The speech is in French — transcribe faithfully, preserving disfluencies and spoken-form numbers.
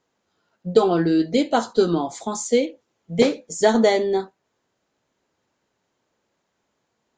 Dans le département français des Ardennes.